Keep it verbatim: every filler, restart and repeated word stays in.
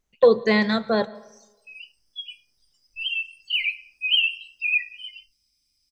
होते हैं ना पर।